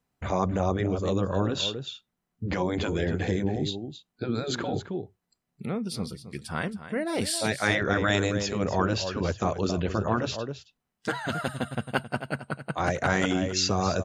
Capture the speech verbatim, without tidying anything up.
hobnobbing with other artists, artists, going to their tables. tables. It was, it was cool. It was cool. No, this sounds like a good time. Very nice. I, I, I ran into an artist who I thought was a different artist. I, I saw a